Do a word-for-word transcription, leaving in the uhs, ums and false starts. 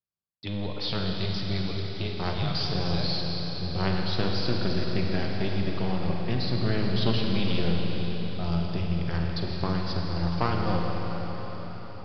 do certain things to be able to get by themselves, by themselves too, because they think that they need to go on Instagram or social media uh, thing uh, to find somebody or find love.